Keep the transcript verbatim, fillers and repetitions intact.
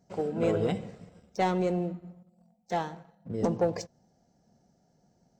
គូមានចាមានចាបំពង់